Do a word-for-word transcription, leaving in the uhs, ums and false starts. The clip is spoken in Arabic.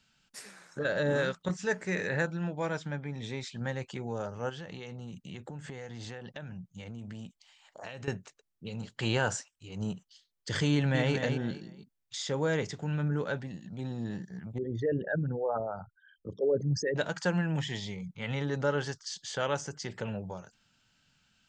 آه، نعم. قلت لك هذه المباراة ما بين الجيش الملكي والرجاء يعني يكون فيها رجال أمن يعني بعدد يعني قياسي يعني. تخيل معي ال- الشوارع تكون مملوءة بال- بال- برجال الأمن والقوات المساعدة أكثر من المشجعين يعني لدرجة شراسة تلك المباراة.